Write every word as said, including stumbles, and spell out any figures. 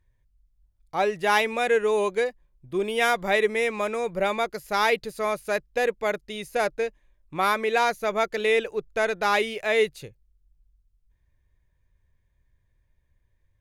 Alzheimer रोग दुनिया भरिमे मनोभ्रमक साठि सँ सत्तरि प्रतिशत मामिलासभक लेल उत्तरदायी अछि।